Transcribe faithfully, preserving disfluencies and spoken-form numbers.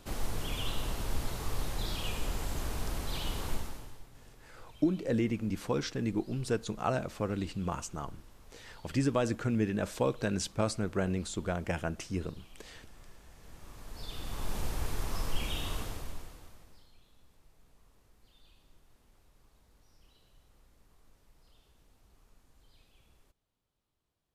Und erledigen die vollständige Umsetzung aller erforderlichen Maßnahmen. Auf diese Weise können wir den Erfolg deines Personal Brandings sogar garantieren.